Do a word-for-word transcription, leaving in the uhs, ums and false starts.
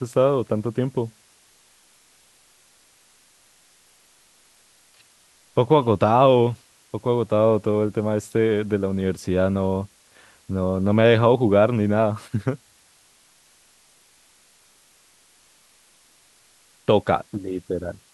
has estado tanto tiempo? Poco agotado, poco agotado todo el tema este de la universidad, no, no, no me ha dejado jugar ni nada. Toca, literal.